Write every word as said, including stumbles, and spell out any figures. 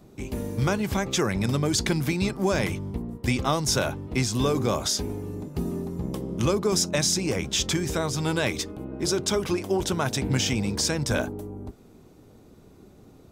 Manufacturing in the most convenient way? The answer is Logos. Logos S C H two thousand eight is a totally automatic machining center